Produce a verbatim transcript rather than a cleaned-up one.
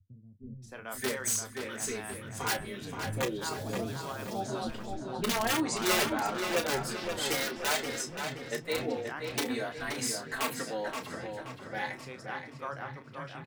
set it up very effectively. Five years ago. You know, I always hear about whether it's shared practice that they will give you a nice, comfortable back. Takes active guard after protection